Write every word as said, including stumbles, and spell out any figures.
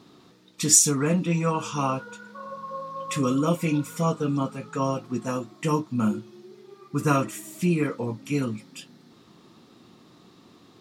to surrender your heart to a loving Father, Mother God without dogma, without fear or guilt.